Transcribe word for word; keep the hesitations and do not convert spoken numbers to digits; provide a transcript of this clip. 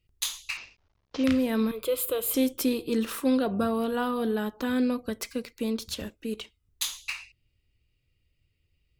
Timu ya Manchester City ilifunga bao lao la tano katika kipindi cha pili.